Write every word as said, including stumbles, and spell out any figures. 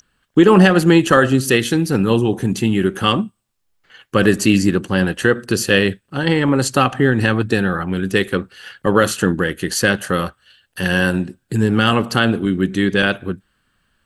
We don't have as many charging stations, and those will continue to come. But it's easy to plan a trip to say, I am going to stop here and have a dinner. I'm going to take a, a restroom break, et cetera. And in the amount of time that we would do that would